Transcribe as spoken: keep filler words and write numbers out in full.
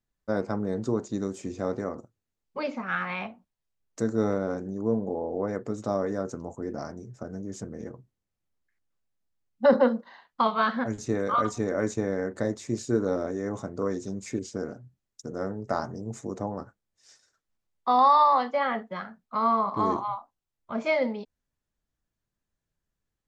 哎，他们连座机都取消掉了。为啥嘞？这个你问我，我也不知道要怎么回答你，反正就是没有。好吧。而且而且而且该去世的也有很多已经去世了，只能打鸣服通了。哦，这样子啊。哦哦对，哦，我现在明